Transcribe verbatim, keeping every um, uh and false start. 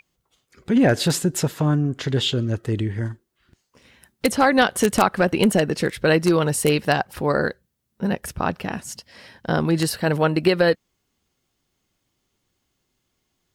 but yeah, it's just, it's a fun tradition that they do here. It's hard not to talk about the inside of the church, but I do want to save that for the next podcast. Um, we just kind of wanted to give a